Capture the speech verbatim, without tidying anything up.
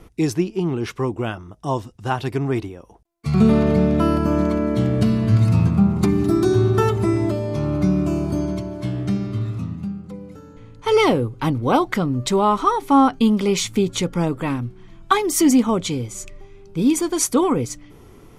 is the English program of Vatican Radio. Hello and welcome to our half-hour English feature programme. I'm Susie Hodges. These are the stories